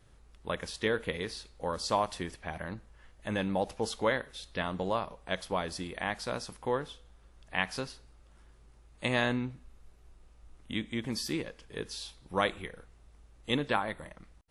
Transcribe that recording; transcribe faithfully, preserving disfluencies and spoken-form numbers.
like a staircase or a sawtooth pattern, and then multiple squares down below, X Y Z axis, of course, axis, and you, you can see it. It's right here in a diagram.